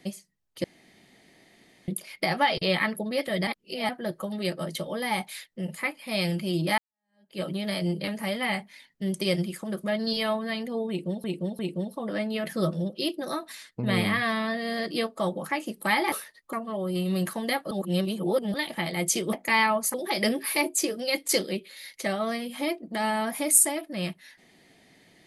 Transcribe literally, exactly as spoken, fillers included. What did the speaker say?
Đã vậy anh cũng biết rồi đấy, cái áp lực công việc ở chỗ là ừ, khách hàng thì à, kiểu như là em thấy là ừ, tiền thì không được bao nhiêu, doanh thu thì cũng thì cũng thì cũng không được bao nhiêu, thưởng cũng ít nữa, mà Ừ. à, yêu cầu của khách thì quá là con, rồi mình không đáp ứng, nghe ví dụ cũng lại phải là chịu cao, cũng phải đứng ra chịu nghe chửi, trời ơi hết à, hết sếp nè,